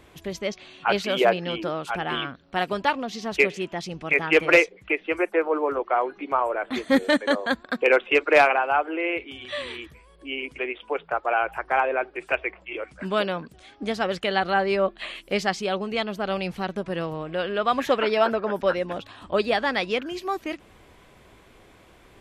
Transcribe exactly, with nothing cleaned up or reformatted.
prestes esos ti, minutos ti, para, para contarnos esas que, cositas importantes. Que siempre, que siempre te vuelvo loca a última hora, siempre, pero, pero siempre agradable y, y, y predispuesta para sacar adelante esta sección. Bueno, ya sabes que la radio es así, algún día nos dará un infarto, pero lo, lo vamos sobrellevando como podemos. Oye, Adán, ayer mismo cerca